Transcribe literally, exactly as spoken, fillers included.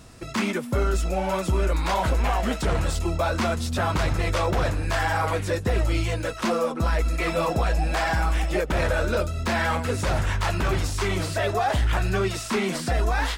Be the first ones with them on. Return to school by lunchtime like nigga, what now? And today we in the club like nigga, what now? You better look down, cause uh, I know you see him. Say what? I know you see him. Say what?